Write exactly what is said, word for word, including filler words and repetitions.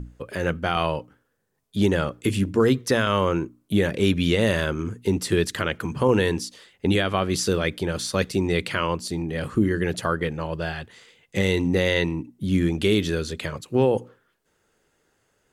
and about, you know, if you break down, you know, A B M into its kind of components, and you have obviously like, you know, selecting the accounts and, you know, who you're going to target and all that, and then you engage those accounts. Well,